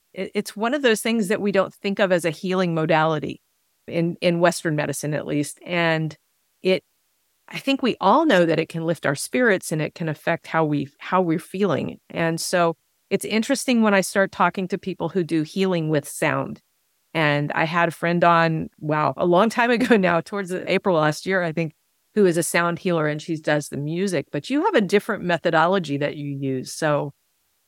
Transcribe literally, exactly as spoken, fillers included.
it's one of those things that we don't think of as a healing modality in, in Western medicine, at least. And it, I think we all know that it can lift our spirits and it can affect how we, how we're feeling. And so it's interesting when I start talking to people who do healing with sound. And I had a friend on, wow, a long time ago now, towards April last year, I think, who is a sound healer, and she does the music, but you have a different methodology that you use. So